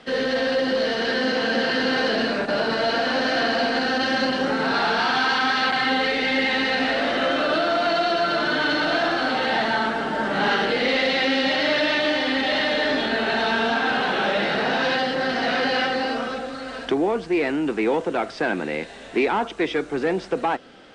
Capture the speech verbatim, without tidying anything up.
Towards the end of the Orthodox ceremony, the Archbishop presents the Bible.